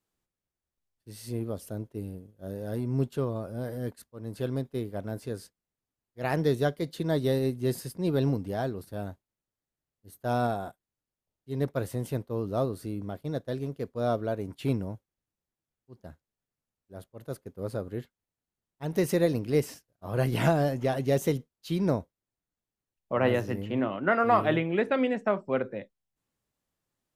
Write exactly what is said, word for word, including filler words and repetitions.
Sí, sí, sí, bastante. Hay hay mucho, eh, exponencialmente ganancias grandes, ya que China ya, ya es, es nivel mundial, o sea, está, tiene presencia en todos lados. Y imagínate alguien que pueda hablar en chino, puta, las puertas que te vas a abrir. Antes era el inglés, ahora ya, ya, ya es el chino, Ahora ya más es el bien. chino. No, no, no, el Sí, inglés también está fuerte.